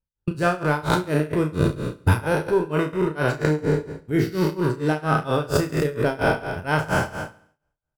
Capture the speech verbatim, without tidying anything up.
जब राम गरेको भारतको मणिपुर राज्यको विष्णुपुर जिल्लामा अवस्थित एउटा राष्ट्र